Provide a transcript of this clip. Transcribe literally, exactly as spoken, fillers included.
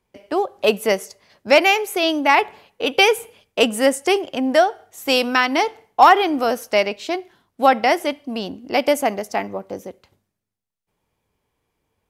to exist. When I am saying that it is existing in the same manner or inverse direction, what does it mean? Let us understand what is it.